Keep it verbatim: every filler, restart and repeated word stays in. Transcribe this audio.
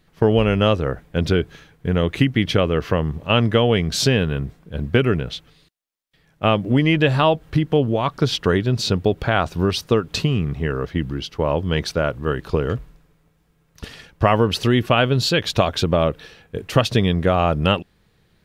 for one another and to, you know, keep each other from ongoing sin and, and bitterness. Um, we need to help people walk the straight and simple path. Verse thirteen here of Hebrews twelve makes that very clear. Proverbs three, five, and six talks about trusting in God, not